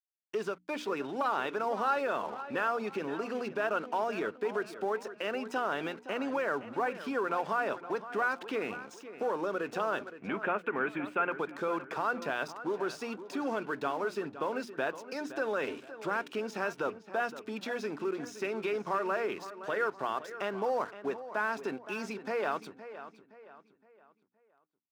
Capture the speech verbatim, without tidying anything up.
is officially live in Ohio. Now you can legally bet on all your favorite sports anytime and anywhere right here in Ohio with DraftKings. For a limited time, new customers who sign up with code CONTEST will receive two hundred dollars in bonus bets instantly. DraftKings has the best features including same-game parlays, player props, and more with fast and easy payouts